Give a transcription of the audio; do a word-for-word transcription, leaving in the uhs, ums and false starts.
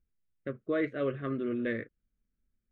طب كويس أوي، الحمد لله.